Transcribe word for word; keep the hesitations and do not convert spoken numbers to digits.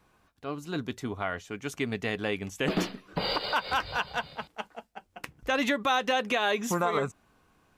That was a little bit too harsh, so just give him a dead leg instead. That is your bad dad gags. We're not